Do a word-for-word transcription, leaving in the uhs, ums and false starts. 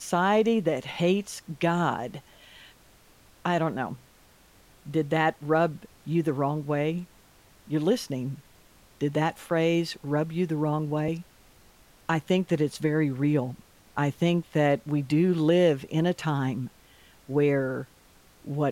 society that hates God. I don't know. Did that rub you the wrong way? You're listening. Did that phrase rub you the wrong way? I think that it's very real. I think that we do live in a time where what